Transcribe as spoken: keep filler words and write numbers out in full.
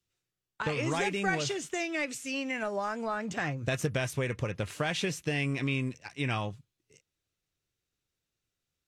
The uh, it's the freshest was, thing I've seen in a long, long time. That's the best way to put it. The freshest thing. I mean, you know,